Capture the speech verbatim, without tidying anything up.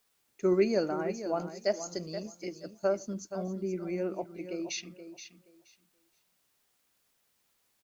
To realize one's destiny is a person's only real obligation.